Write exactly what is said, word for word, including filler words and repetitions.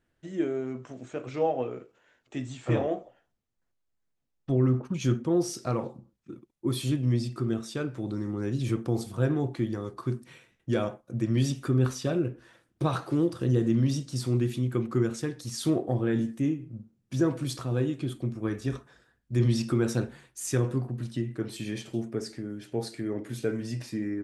euh, pour faire genre, euh, t'es Alors, différent. pour le coup, je pense, alors, euh, au sujet de musique commerciale, pour donner mon avis, je pense vraiment qu'il y a un côté, il y a des musiques commerciales. Par contre, il y a des musiques qui sont définies comme commerciales qui sont en réalité bien plus travaillées que ce qu'on pourrait dire des musiques commerciales. C'est un peu compliqué comme sujet, je trouve, parce que je pense que en plus la musique, c'est